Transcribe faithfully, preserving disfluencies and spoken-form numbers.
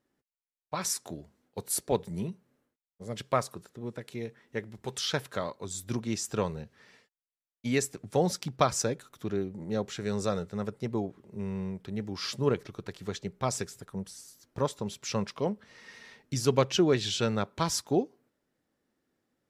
pasku od spodni, to znaczy pasku, to, to było takie jakby podszewka z drugiej strony. I jest wąski pasek, który miał przywiązany. To nawet nie był, to nie był sznurek, tylko taki właśnie pasek z taką prostą sprzączką. I zobaczyłeś, że na pasku